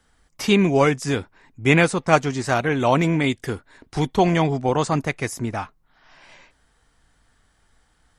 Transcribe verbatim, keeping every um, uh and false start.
팀 월즈, 미네소타 주지사를 러닝메이트, 부통령 후보로 선택했습니다.